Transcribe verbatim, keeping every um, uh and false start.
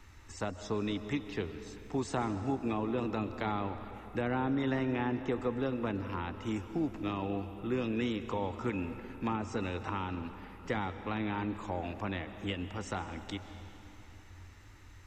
สัตว์โซนีพิกเจอร์สผู้สร้างรูปเงาเรื่องดังกล่าวดารามีรายงานเกี่ยวกับเรื่องปัญหาที่รูปเงาเรื่องนี้ก่อขึ้นมาเสนอทานจากรายงานของแผนกเรียนภาษาอังกฤษ